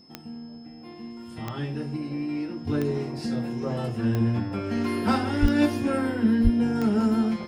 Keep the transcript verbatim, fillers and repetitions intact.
Find a healing place of loving. I've learned now.